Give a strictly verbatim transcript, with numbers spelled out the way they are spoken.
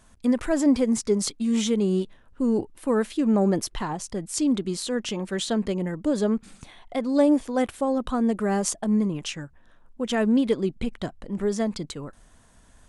In the present instance, Eugenie, who for a few moments past had seemed to be searching for something in her bosom, at length let fall upon the grass a miniature, which I immediately picked up and presented to her.